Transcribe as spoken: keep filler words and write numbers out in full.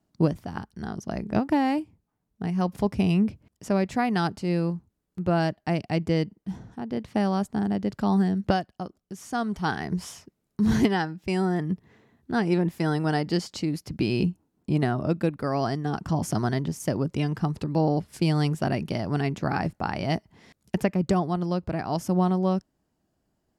with that. And I was like, okay, my helpful king. So I try not to, but I, I did, I did fail last night. I did call him, but uh, sometimes when I'm feeling, not even feeling, when I just choose to be, you know, a good girl and not call someone and just sit with the uncomfortable feelings that I get when I drive by it. It's like, I don't want to look, but I also want to look.